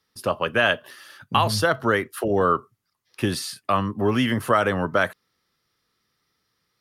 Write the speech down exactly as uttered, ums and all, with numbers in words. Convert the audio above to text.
stuff like that. Mm-hmm. I'll separate for because um we're leaving Friday and we're back